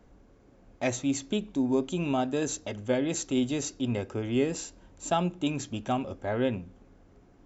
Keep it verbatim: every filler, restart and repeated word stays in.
as we speak to working mothers at various stages in their careers some things become apparent